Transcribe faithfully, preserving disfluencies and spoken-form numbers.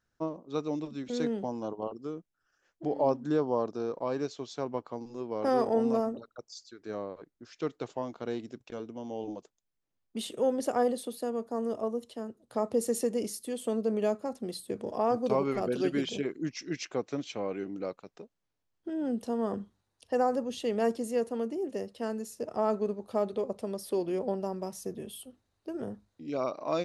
zaten onda da yüksek Hmm. puanlar vardı. Bu Hmm. adliye vardı, Aile Sosyal Bakanlığı Ha, vardı. Onlar ondan. mülakat istiyordu ya. Üç dört defa Ankara'ya gidip geldim ama olmadı. Bir şey, o mesela Aile Sosyal Bakanlığı alırken K P S S'de istiyor, sonra da mülakat mı istiyor bu? A grubu Tabii kadro belli bir gibi. şey üç üç katını çağırıyor mülakata. Hmm, tamam. Herhalde bu şey merkezi atama değil de kendisi A grubu kadro ataması oluyor. Ondan bahsediyorsun. Değil mi? Ya